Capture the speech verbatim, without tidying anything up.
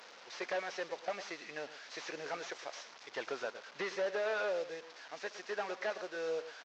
C'est quand même assez important, mais c'est, une, c'est sur une grande surface. Et quelques aides. Des aides, euh, de, en fait c'était dans le cadre de,